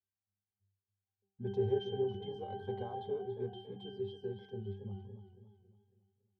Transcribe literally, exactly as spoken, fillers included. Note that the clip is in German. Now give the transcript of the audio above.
Mit der Herstellung dieser Aggregate wird Fiete sich selbstständig machen.